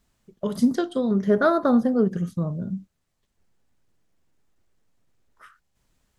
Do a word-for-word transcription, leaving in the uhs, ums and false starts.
어, 진짜 좀 대단하다는 생각이 들었어, 나는.